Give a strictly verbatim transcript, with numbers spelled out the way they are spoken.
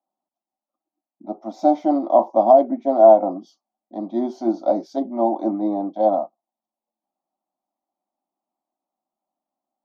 The precession of the hydrogen atoms induces a signal in the antenna.